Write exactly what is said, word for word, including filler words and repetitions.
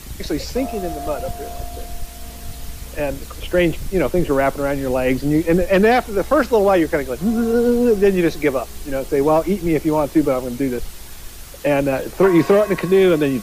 actually sinking in the mud up here like this. And strange, you know, things are wrapping around your legs. And you, and, and after the first little while, you're kind of going, then you just give up. You know, say, well, eat me if you want to, but I'm going to do this. And uh, th- you throw it in the canoe, and then you